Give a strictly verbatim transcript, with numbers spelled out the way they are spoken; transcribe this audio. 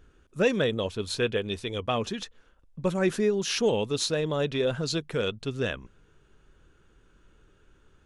They may not have said anything about it, but I feel sure the same idea has occurred to them.